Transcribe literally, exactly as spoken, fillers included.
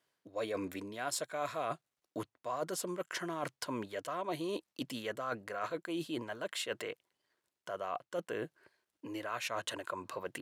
वयं विन्यासकाः उत्पादसंरक्षणार्थं यतामहे इति यदा ग्राहकैः न लक्ष्यते तदा तत् निराशाजनकं भवति।